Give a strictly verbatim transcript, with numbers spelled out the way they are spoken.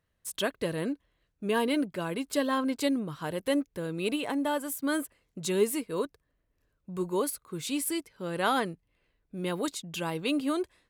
انسٹرکٹرن میانین گاڑِ چلاونٕچن مہارتن تعمیری اندازس منٛز جٲیزٕ ہیوٚت، بہٕ گوس خوشی سۭتۍ حٲران۔ مےٚ وُچھ ڈرایونٛگ ہنٛد